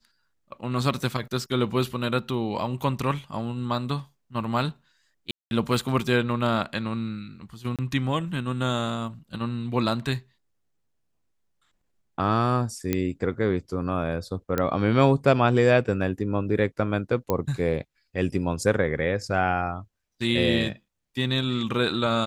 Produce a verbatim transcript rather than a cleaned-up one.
unos artefactos que le puedes poner a tu, a un control, a un mando normal, y lo puedes convertir en una, en un, pues un timón, en una, en un volante. Ah, sí, creo que he visto uno de esos, pero a mí me gusta más la idea de tener el timón directamente porque el timón se regresa. eh, Sí, tiene el re- la,